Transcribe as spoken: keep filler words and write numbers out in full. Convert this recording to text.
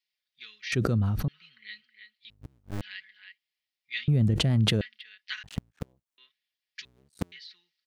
有十个麻风病人迎而来，远远地站着，大声说：主耶稣，